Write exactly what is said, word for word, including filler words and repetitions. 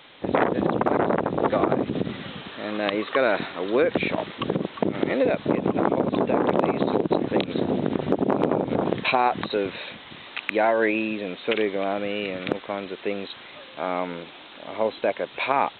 this, this guy, and uh, he's got a, a workshop. I ended up getting a whole stack of these sorts of things, um, parts of Yaris and Surigami and all kinds of things, um, a whole stack of parts